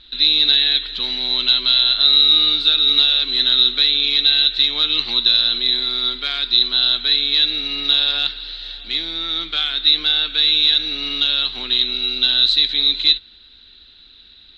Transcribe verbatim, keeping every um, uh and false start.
الذين يكتمون ما أنزلنا من البينات والهدى من بعد ما بيناه من بعد ما بيناه للناس في الكتاب